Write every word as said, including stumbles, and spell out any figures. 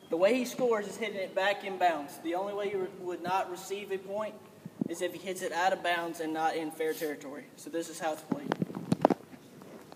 The way he scores is hitting it back in bounds. The only way you would not receive a point is if he hits it out of bounds and not in fair territory. So this is how it's played.